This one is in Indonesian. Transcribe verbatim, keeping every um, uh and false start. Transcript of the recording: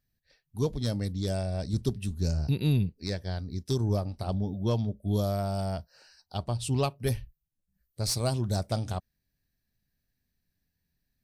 gue punya media YouTube juga, mm-mm. ya kan. Itu ruang tamu gue mau gue apa sulap deh. Terserah lu datang kapan.